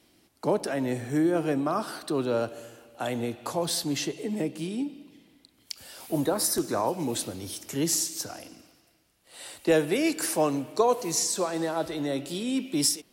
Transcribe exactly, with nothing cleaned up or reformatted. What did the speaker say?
Gott eine höhere Macht oder eine kosmische Energie? Um das zu glauben, muss man nicht Christ sein. Der Weg von Gott ist so eine Art Energie bis